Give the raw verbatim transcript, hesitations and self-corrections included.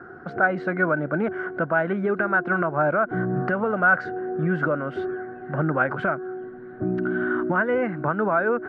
अवस्था आइसक्यो भने पनि तपाईँले एउटा मात्र नभएर डबल मार्क्स युज गर्नुहोस् भन्नुभएको छ। उहाँले भन्नुभयो